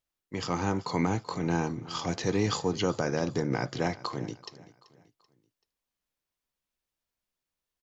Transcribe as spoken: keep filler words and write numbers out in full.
میخواهم کمک کنم خاطره خود را بدل به مدرک کنید.